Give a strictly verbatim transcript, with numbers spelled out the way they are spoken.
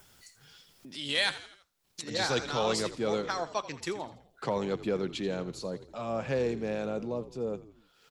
Yeah. yeah. Just like calling up the other power fucking to him. Calling up the other G M. It's like, uh, hey man, I'd love to